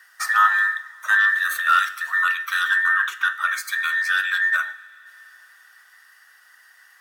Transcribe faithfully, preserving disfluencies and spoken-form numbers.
Können wir vielleicht die humanitäre Not der palästinensischen lindern?